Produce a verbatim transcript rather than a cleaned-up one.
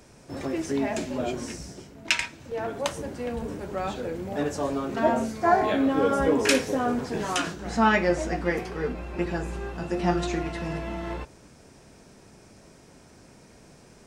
twenty-three less. Yeah, what's the deal with vibrato? More and it's all non-nine. Yeah, nine to some to nine. Sonic is a great group because of the chemistry between them.